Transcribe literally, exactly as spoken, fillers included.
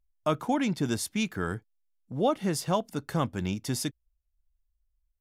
According to the speaker, what has helped the company to succeed?